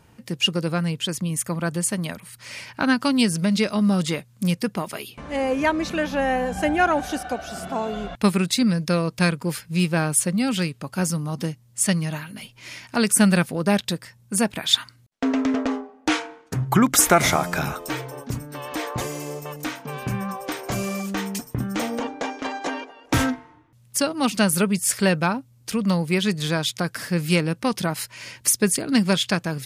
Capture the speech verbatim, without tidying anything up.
przygotowanej przez Miejską Radę Seniorów. A na koniec będzie o modzie nietypowej. Ja myślę, że seniorom wszystko przystoi. Powrócimy do targów Viva Seniorzy i pokazu mody senioralnej. Aleksandra Włodarczyk, zapraszam. Klub Starszaka. Co można zrobić z chleba? Trudno uwierzyć, że aż tak wiele potraw. W specjalnych warsztatach w